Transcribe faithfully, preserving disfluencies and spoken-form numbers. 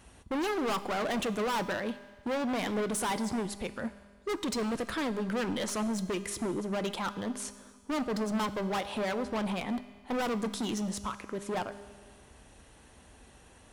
When young Rockwell entered the library, the old man laid aside his newspaper, looked at him with a kindly grimness on his big, smooth, ruddy countenance, rumpled his mop of white hair with one hand, and rattled the keys in his pocket with the other.